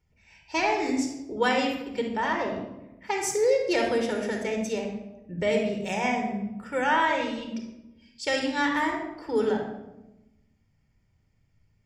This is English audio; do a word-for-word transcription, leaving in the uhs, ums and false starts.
Hands wave goodbye. 汉斯也挥手说再见。Baby Anne cried. 小婴儿安哭了。